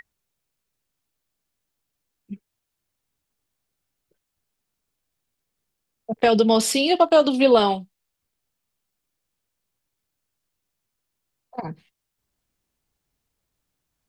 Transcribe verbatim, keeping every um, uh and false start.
Papel do mocinho ou papel do vilão? Ah,